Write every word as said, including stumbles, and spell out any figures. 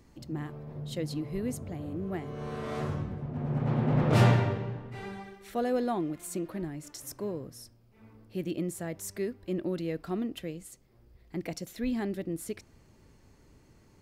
map shows you who is playing when. Follow along with synchronized scores. Hear the inside scoop in audio commentaries and get a three hundred sixty